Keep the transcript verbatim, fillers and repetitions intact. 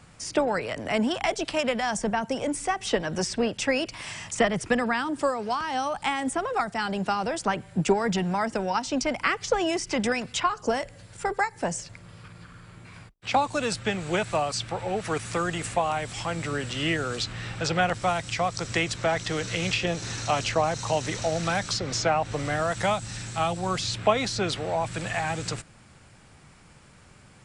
historian, and he educated us about the inception of the sweet treat. Said it's been around for a while, and some of our founding fathers, like George and Martha Washington, actually used to drink chocolate for breakfast. Chocolate has been with us for over thirty-five hundred years. As a matter of fact, chocolate dates back to an ancient uh, tribe called the Olmecs in South America, uh, where spices were often added to